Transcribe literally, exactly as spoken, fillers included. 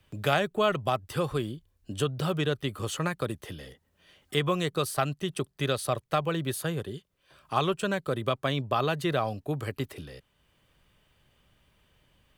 ଗାଏକ୍ୱାଡ଼ ବାଧ୍ୟ ହୋଇ ଯୁଦ୍ଧବିରତି ଘୋଷଣା କରିଥିଲେ ଏବଂ ଏକ ଶାନ୍ତି ଚୁକ୍ତିର ସର୍ତ୍ତାବଳୀ ବିଷୟରେ ଆଲୋଚନା କରିବା ପାଇଁ ବାଲାଜୀ ରାଓଙ୍କୁ ଭେଟିଥିଲେ ।